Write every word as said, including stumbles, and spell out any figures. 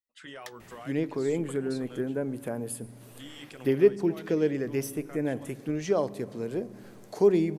Güney Kore en güzel örneklerinden bir tanesi. Devlet politikalarıyla desteklenen teknoloji altyapıları Kore'yi